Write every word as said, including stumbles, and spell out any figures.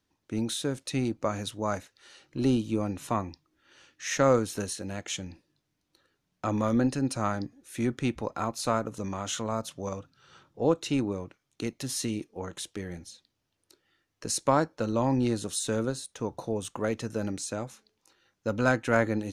being served tea by his wife, Li Yuanfeng, shows this in action. A moment in time few people outside of the martial arts world or tea world get to see or experience. Despite the long years of service to a cause greater than himself, the Black Dragon is